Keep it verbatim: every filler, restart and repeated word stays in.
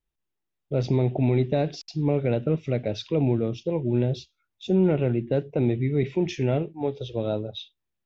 Les mancomunitats, malgrat el fracàs clamorós d'algunes, són una realitat també viva i funcional moltes vegades.